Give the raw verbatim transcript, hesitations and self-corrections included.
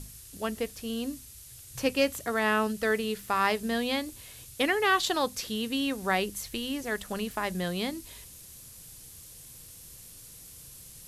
one fifteen. Tickets around thirty-five million. International T V rights fees are twenty-five million.